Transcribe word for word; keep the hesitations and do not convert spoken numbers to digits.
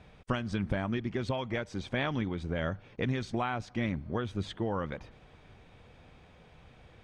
friends and family, because all Getz' family was there in his last game. Where's the score of it?